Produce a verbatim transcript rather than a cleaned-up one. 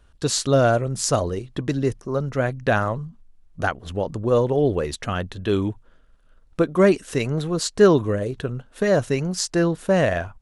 to slur and sully, to belittle and drag down. That was what the world always tried to do. But great things were still great, and fair things still fair.